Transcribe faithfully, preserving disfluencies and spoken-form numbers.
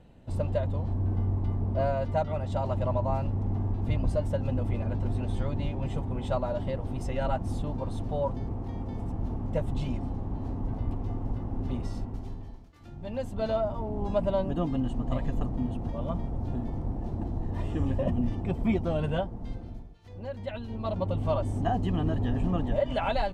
استمتعتوا. أه تابعونا إن شاء الله في رمضان في مسلسل منه وفينا على التلفزيون السعودي، ونشوفكم إن شاء الله على خير، وفي سيارات سوبر سبورت تفجير. بيس. بالنسبة له مثلا بدون بالنسبة، ترى كثرت بالنسبة والله. شوف لك كفيته ولا ذا. نرجع لمربط الفرس. لا جبنا نرجع، ايش نرجع؟ الا على